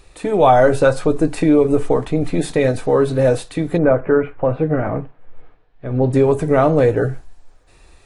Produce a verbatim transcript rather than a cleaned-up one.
two wires. That's what the two of the fourteen two stands for, is it has two conductors plus a ground, and we'll deal with the ground later.